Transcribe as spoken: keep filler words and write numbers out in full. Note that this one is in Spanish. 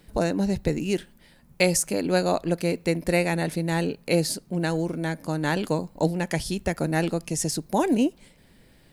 podemos despedir. Es que luego lo que te entregan al final es una urna con algo o una cajita con algo que se supone